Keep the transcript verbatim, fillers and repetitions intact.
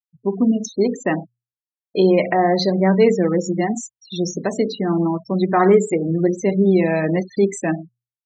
beaucoup Netflix. Et euh, j'ai regardé The Residence. Je sais pas si tu en as entendu parler, c'est une nouvelle série euh, Netflix